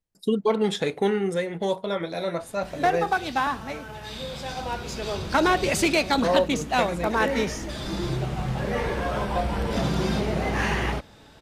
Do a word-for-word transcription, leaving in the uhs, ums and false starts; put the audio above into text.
الصوت برضه مش هيكون زي ما هو طالع من الآلة نفسها، خلي Meron pa بالك. bang iba? May Yung sa kamatis naman. kamatis. Sige, Oo, kamatis daw. magkakasing. Kamatis.